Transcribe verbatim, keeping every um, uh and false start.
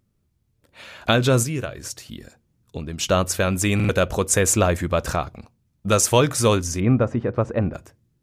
Al Jazeera ist hier und im Staatsfernsehen wird der Prozess live übertragen. Das Volk soll sehen, dass sich etwas ändert.